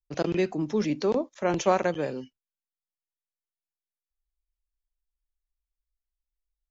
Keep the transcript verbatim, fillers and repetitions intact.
El també compositor François Rebel.